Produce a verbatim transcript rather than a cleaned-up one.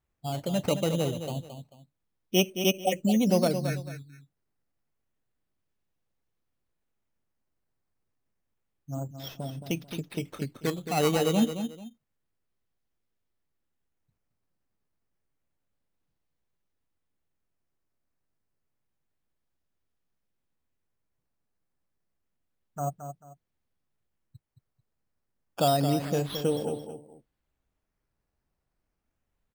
हाँ तो मैं चौपड़ ले लेता हूँ। एक एक काटने की दो काटने की। अच्छा ठीक ठीक ठीक ठीक, चलो आगे क्या करूँ? हाँ हाँ हाँ। काली सरसों।